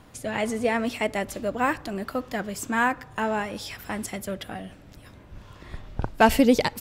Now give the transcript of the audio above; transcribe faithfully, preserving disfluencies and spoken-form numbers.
So, also sie haben mich halt dazu gebracht und geguckt, ob ich es mag, aber ich fand es halt so toll. Ja. War für dich